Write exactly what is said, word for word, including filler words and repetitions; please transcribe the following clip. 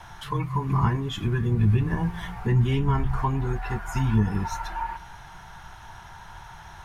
Vollkommen einig über den Gewinner, wenn jemand Condorcet-Sieger ist.